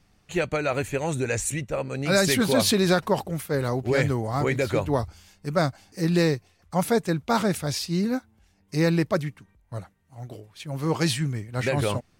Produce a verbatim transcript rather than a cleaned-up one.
Qui n'a pas la référence de la suite harmonique, ah, c'est quoi ? C'est les accords qu'on fait là au piano, ouais, hein, oui, avec d'accord. ses doigts. Eh ben, elle est, en fait, elle paraît facile et elle l'est pas du tout. Voilà, en gros, si on veut résumer la d'accord. chanson.